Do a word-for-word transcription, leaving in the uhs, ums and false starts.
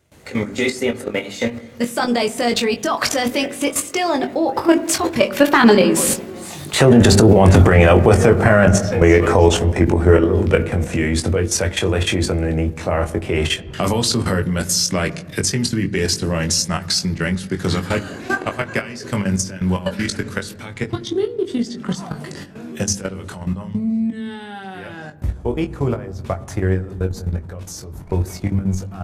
can reduce the inflammation. The Sunday surgery doctor thinks it's still an awkward topic for families. Children just don't want to bring it up with their parents. We get calls from people who are a little bit confused about sexual issues and they need clarification. I've also heard myths like it seems to be based around snacks and drinks, because I've had I've had guys come in saying, well, I've used a crisp packet. What do you mean you've used a crisp packet? Instead of a condom. No. Yeah. Well, E. coli is a bacteria that lives in the guts of both humans